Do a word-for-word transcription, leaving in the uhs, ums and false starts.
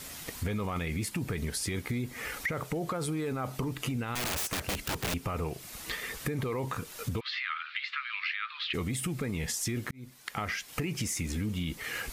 venovanej vystúpeniu z cirkvi, však poukazuje na prudký nárast takýchto prípadov. Tento rok dosiaľ vystavilo žiadosť o vystúpenie z cirkvi až tritisíc ľudí,